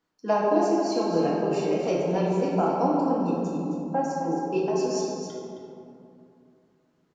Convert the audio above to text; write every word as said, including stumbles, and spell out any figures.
La conception de la pochette a été réalisée par Andronietti, Pasco et Associés.